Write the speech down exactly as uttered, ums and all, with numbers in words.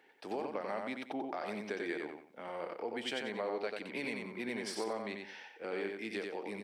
Tvorba nábytku a interiéru. Obyčajným alebo takým iným, inými slovami ide o